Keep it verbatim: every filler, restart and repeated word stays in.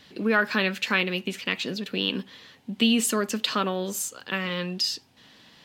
We are kind of trying to make these connections between these sorts of tunnels and